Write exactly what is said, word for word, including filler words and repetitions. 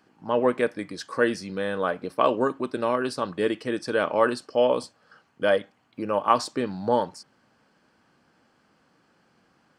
my work ethic is crazy, man. Like, if I work with an artist, I'm dedicated to that artist, pause. Like, you know, I'll spend months